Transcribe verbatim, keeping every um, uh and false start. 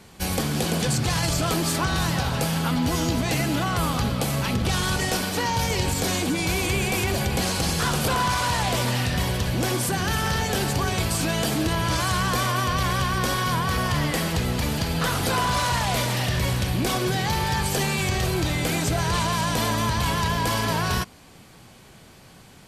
The sky's on fire, I'm moving on, I gotta face the heat. I fight when silence breaks at night. I fight, no mercy in these eyes.